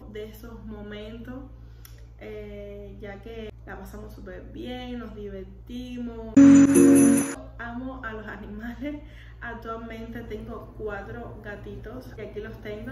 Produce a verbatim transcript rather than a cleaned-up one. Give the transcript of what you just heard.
de esos momentos, eh, ya que la pasamos súper bien, nos divertimos. Amo a los animales. Actualmente tengo cuatro gatitos y aquí los tengo.